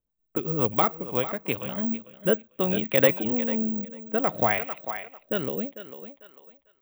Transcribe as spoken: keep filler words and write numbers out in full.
Tự hưởng bắp với các kiểu nữa. Rất tôi nghĩ cái đấy cũng rất là khỏe, rất là lỗi.